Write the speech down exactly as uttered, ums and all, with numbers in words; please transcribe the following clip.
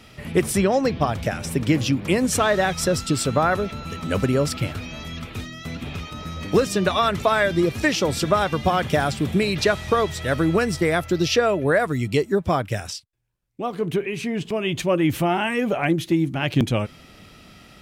It's the only podcast that gives you inside access to Survivor that nobody else can. Listen to On Fire, the official Survivor podcast with me, Jeff Probst, every Wednesday after the show, wherever you get your podcasts. Welcome to Issues twenty twenty-five. I'm Steve McIntosh.